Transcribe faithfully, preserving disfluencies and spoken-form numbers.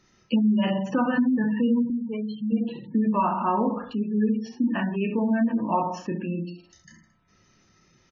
Im Letzteren befinden sich mit über auch die höchsten Erhebungen im Ortsgebiet.